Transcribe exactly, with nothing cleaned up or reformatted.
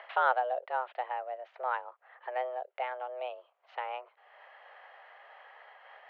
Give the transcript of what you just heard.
Father looked after her with a smile, and then looked down on me, saying,